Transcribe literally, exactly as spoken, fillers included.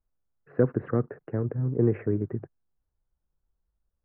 Self-destruct countdown initiated.